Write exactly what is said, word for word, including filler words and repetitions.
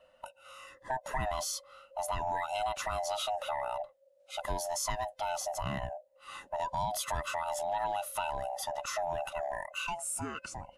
Her premise is that we're in a transition period. She calls the seventh day since Adam, where the old structure is literally failing so the true one can emerge. Exactly.